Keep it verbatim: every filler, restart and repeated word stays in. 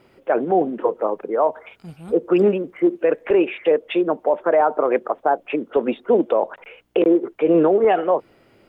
al mondo proprio, uh-huh. e quindi per crescerci non può fare altro che passarci il suo vissuto, e che noi al nostro